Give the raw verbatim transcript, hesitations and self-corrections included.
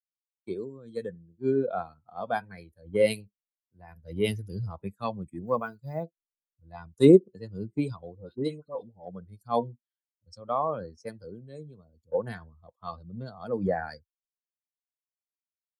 Kiểu, ơ, gia đình cứ, ờ, ở ban này thời gian, làm thời gian xem thử hợp hay không rồi chuyển qua ban khác, làm tiếp rồi xem thử khí hậu, thời tiết nó có ủng hộ mình hay không. Rồi sau đó rồi xem thử nếu như mà chỗ nào mà hợp hợp thì mình mới ở lâu dài.